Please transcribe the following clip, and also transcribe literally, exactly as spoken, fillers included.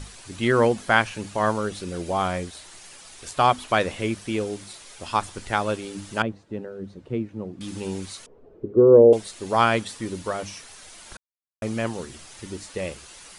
The dear old-fashioned farmers and their wives, the stops by the hayfields, the hospitality, nice dinners, occasional evenings, the girls, the rides through the brush, my memory to this day.